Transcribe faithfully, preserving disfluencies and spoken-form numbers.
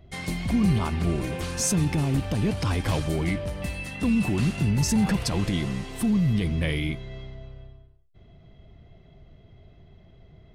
觀瀾湖世界第一大球會，東莞五星級酒店歡迎你。